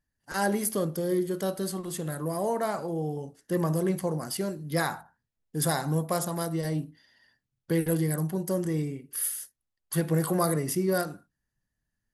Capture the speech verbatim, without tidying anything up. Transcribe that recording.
Ah, listo, entonces yo trato de solucionarlo ahora o te mando la información, ya. O sea, no pasa más de ahí. Pero llegar a un punto donde se pone como agresiva,